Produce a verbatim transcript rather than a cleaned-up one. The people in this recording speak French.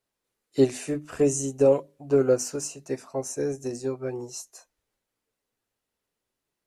Il fut président de la Société française des urbanistes.